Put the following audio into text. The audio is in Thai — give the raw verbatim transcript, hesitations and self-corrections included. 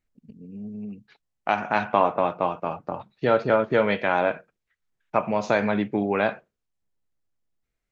อืมอ่ะอ่ะต่อต่อต่อต่อต่อเที่ยวเที่ยวเที่ยวอเมริกาแล้วขับมอไซค์มาริบูแล้ว